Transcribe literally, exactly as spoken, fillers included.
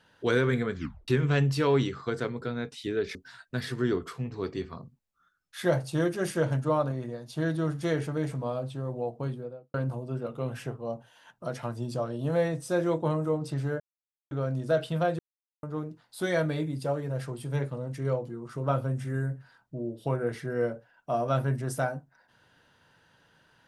我再问一个问题：频繁交易和咱们刚才提的是，那是不是有冲突的地方？是，其实这是很重要的一点，其实就是这也是为什么就是我会觉得个人投资者更适合呃长期交易，因为在这个过程中，其实这个你在频繁交易中，虽然每一笔交易的手续费可能只有比如说万分之五或者是呃万分之三。